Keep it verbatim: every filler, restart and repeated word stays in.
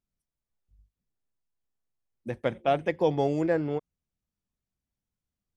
Despertarte como una nueva.